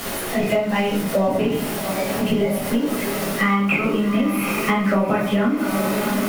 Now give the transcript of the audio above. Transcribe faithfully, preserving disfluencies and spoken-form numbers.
written by Bobby Gillespie, Andrew Innes, and Robert Young.